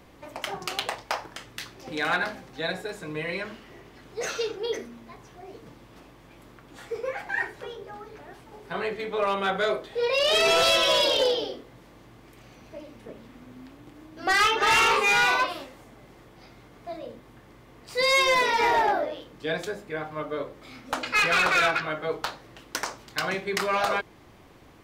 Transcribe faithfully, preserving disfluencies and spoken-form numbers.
Tiana, Genesis, and Miriam. Look at me. That's great. How many people are on my boat? Three. My brother. Three. Two. Genesis, get off my boat. Tiana, get off my boat. How many people are on my boat?